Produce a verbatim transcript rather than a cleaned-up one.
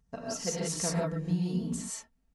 had discovered means